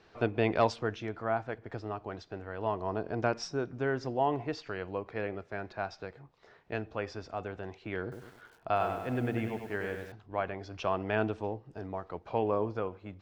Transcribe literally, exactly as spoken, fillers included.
than being elsewhere geographic, because I'm not going to spend very long on it, and that's that there's a long history of locating the fantastic in places other than here. Um, in the medieval period, writings of John Mandeville and Marco Polo, though he